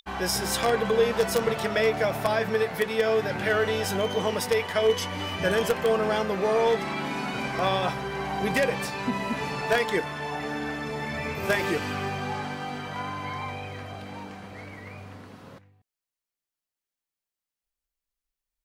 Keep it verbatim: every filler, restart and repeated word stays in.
This is hard to believe that somebody can make a five-minute video that parodies an Oklahoma State coach that ends up going around the world. Uh, we did it. Thank you. Thank you.